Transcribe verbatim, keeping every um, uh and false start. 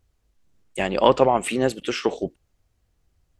يعني اه طبعا في ناس بتشرخ